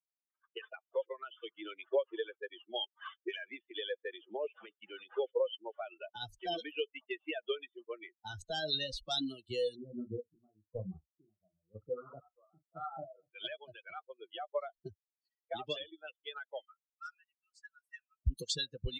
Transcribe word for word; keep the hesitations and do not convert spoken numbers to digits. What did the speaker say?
και ταυτόχρονα στο κοινωνικό φιλελευθερισμό. Δηλαδή φιλελευθερισμός με κοινωνικό πρόσημο πάντα. Αυτά... Και νομίζω ότι και εσύ, Αντώνη, συμφωνείς. Αυτά λες πάνω και λένε το κόμμα. Λέγονται, γράφονται διάφορα. Κάθε λοιπόν, Έλληνας και ένα κόμμα. Που το ξέρετε πολύ